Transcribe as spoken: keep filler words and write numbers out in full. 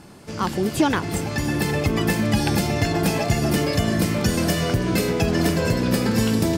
A funcționat.